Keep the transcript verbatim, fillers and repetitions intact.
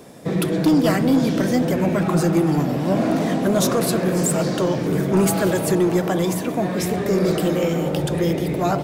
Tutti gli anni gli presentiamo qualcosa di nuovo. L'anno scorso abbiamo fatto un'installazione in via Palestro con questi temi che, le, che tu vedi qua.